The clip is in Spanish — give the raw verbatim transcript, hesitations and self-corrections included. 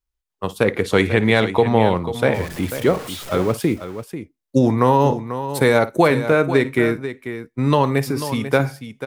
no sé, que soy genial como, no sé, Steve Jobs, algo así. Uno se da cuenta de que no necesitas